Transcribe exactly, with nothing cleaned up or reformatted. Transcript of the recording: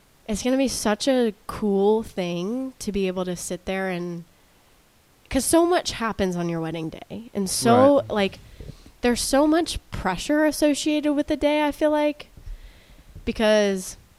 it's going to be such a cool thing to be able to sit there and, because so much happens on your wedding day. And so, right. like, there's so much pressure associated with the day, I feel like, because